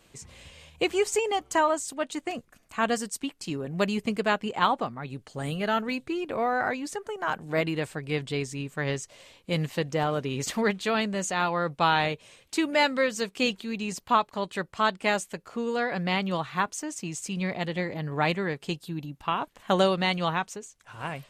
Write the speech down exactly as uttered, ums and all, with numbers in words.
If you've seen it, tell us what you think. How does it speak to you? And what do you think about the album? Are you playing it on repeat, or are you simply not ready to forgive Jay-Z for his infidelities? We're joined this hour by two members of K Q E D's pop culture podcast, The Cooler, Emmanuel Hapsis. He's senior editor and writer of K Q E D Pop. Hello, Emmanuel Hapsis. Hi.